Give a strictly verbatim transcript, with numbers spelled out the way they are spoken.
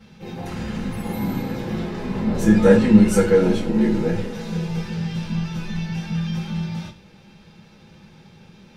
Você tá de muito sacanagem comigo, né?